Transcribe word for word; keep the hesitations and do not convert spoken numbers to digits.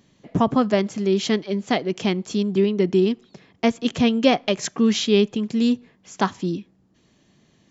proper ventilation inside the canteen during the day as it can get excruciatingly stuffy